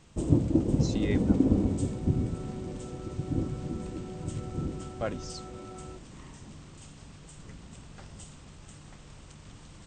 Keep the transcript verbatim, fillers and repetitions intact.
Siena. París.